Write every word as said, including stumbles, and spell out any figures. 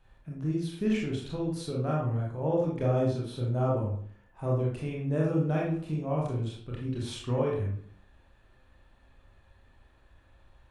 And these fishers told Sir Lamorak all the guise of Sir Nabon, how there came never knight of King Arthur's but he destroyed him.